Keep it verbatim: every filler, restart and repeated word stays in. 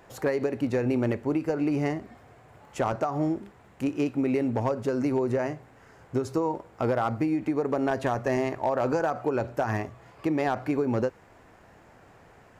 Subscriber की journey मैंने पूरी कर ली है। चाहता हूँ कि एक मिलियन बहुत जल्दी हो जाए। दोस्तों, अगर आप भी यूट्यूबर बनना चाहते हैं और अगर आपको लगता है कि मैं आपकी कोई मदद